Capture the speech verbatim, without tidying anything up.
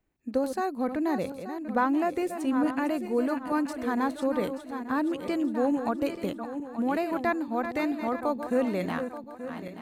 ᱫᱚᱥᱟᱨ ᱜᱷᱚᱴᱚᱱᱟ ᱨᱮ ᱵᱟᱝᱞᱟᱫᱮᱥ ᱥᱤᱢᱟᱹ ᱟᱲᱮ ᱜᱳᱞᱳᱠᱜᱚᱧᱡᱽ ᱛᱷᱟᱱᱟ ᱥᱳᱨ ᱨᱮ ᱟᱨ ᱢᱤᱫᱴᱟᱝ ᱵᱳᱢ ᱚᱴᱮᱡ ᱛᱮ ᱢᱚᱬᱮ ᱜᱚᱴᱟᱝ ᱦᱚᱲᱛᱮᱱ ᱦᱚᱲ ᱠᱚ ᱜᱷᱟᱹᱞ ᱞᱮᱱᱟ ᱾